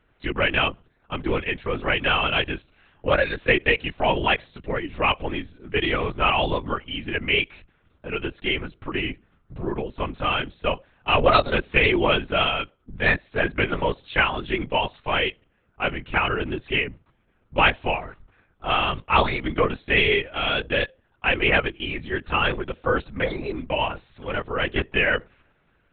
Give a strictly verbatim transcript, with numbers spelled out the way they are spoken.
YouTube right now. I'm doing intros right now, and I just wanted to say thank you for all the likes and support you drop on these videos. Not all of them are easy to make. I know this game is pretty brutal sometimes. So uh, what I was going to say was uh, this has been the most challenging boss fight I've encountered in this game, by far. Um, I'll even go to say uh, that I may have an easier time with the first main boss whenever I get there.